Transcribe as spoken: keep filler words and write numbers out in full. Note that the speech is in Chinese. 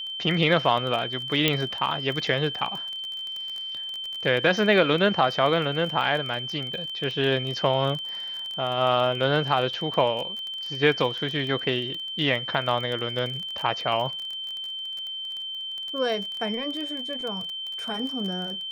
平平的房子吧，就不一定是塔，也不全是塔。对，但是那个伦敦塔桥跟伦敦塔挨得蛮近的，就是你从呃伦敦塔的出口直接走出去就可以一眼看到那个伦敦塔桥。对，反正就是这种传统的